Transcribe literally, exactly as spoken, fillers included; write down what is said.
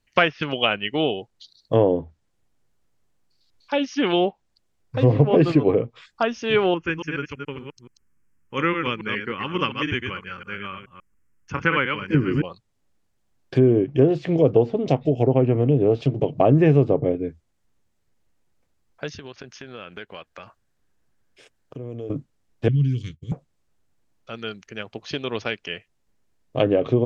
백팔십오가 아니고, 어, 팔십오? 팔십오는, 팔십오야. 팔십오 센티미터는 조금 어려울 것 같네. 그 아무도 안 믿을 거 아니야. 내가 잡혀갈 거 아니야, 매번. 그 여자친구가 너 손 잡고 걸어가려면은 여자친구 막 만세해서 잡아야 돼. 팔십오 센티미터는 안 될 것 같다. 그러면은 대머리로 갈 거야? 나는 그냥 독신으로 살게. 아니야, 그거